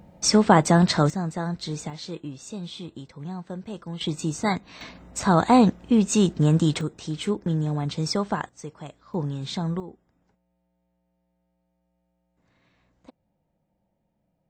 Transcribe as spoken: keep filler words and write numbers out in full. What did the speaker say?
修法将朝向将直辖市与县市以同样分配公式计算。草案预计年底提出，明年完成修法，最快后年上路。